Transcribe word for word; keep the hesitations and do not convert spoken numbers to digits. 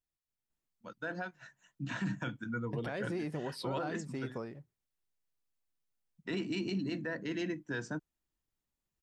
ده الهبد. ده الهبد اللي انا بقول انت لك عايز عليه. ايه؟ هو هو السؤال عايز الاسم ايه غريب. طيب؟ ايه ايه ايه ايه ده ايه ليله سنه